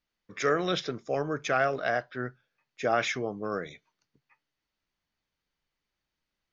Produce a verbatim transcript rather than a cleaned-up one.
Journalist and former child actor Joshua Murray.